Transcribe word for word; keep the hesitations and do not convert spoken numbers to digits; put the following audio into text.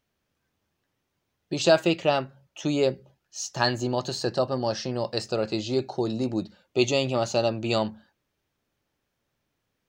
بیشتر فکرم توی تنظیمات و ستاپ ماشین و استراتژی کلی بود، به جای اینکه مثلا بیام